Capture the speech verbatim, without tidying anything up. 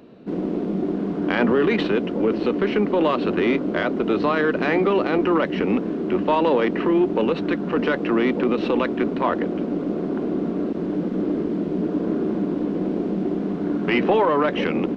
and release it with sufficient velocity at the desired angle and direction to follow a true ballistic trajectory to the selected target. Before erection,